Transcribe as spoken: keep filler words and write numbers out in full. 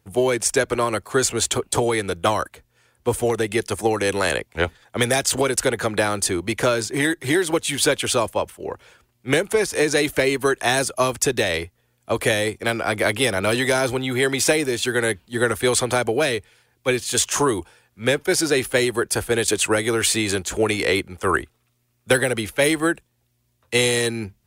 avoid stepping on a Christmas to- toy in the dark before they get to Florida Atlantic. Yeah. I mean, that's what it's going to come down to, because here, here's what you set yourself up for. Memphis is a favorite as of today, okay? And I, again, I know you guys, when you hear me say this, you're going to you're going to feel some type of way, but it's just true. Memphis is a favorite to finish its regular season twenty-eight and three. They're going to be favored in